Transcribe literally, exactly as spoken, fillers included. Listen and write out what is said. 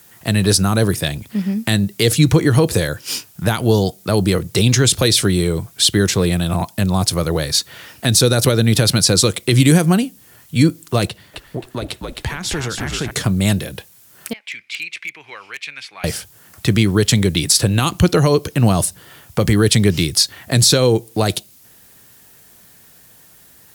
and it is not everything. Mm-hmm. And if you put your hope there, that will that will be a dangerous place for you spiritually and in, all, in lots of other ways. And so that's why the New Testament says, look, if you do have money, you like like like pastors, pastors are actually are commanded yep. to teach people who are rich in this life to be rich in good deeds, to not put their hope in wealth, but be rich in good deeds. And so like